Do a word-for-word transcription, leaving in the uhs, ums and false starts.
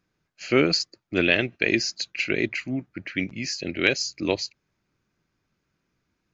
First, the land-based trade route between east and west lost.